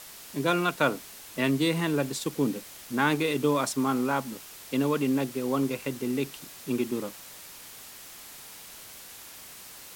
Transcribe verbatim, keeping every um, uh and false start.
ngal natal en jehen ladde sukunde nange e dow asman labdo ina wadi nagge wonge hedde lekki ingi dura